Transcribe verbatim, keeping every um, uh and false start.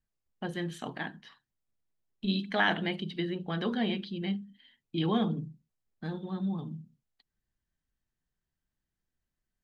fazendo salgado. E claro, né, que de vez em quando eu ganho aqui, né? E eu amo, amo, amo, amo.